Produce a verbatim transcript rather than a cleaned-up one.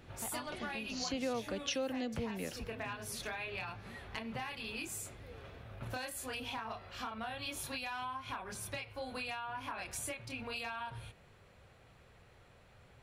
Серега, черный бумер. And that is, firstly, how harmonious we are, how respectful we are, how accepting we are.